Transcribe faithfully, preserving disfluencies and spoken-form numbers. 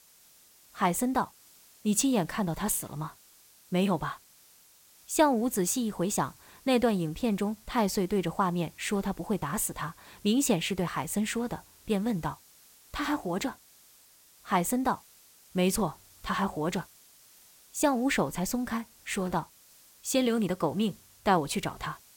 海森道：“你亲眼看到他死了吗？没有吧？”向武仔细一回想，那段影片中太岁对着画面说他不会打死他，明显是对海森说的，便问道：“他还活着？”海森道：“没错，他还活着。”向武手才松开，说道：“先留你的狗命，带我去找他。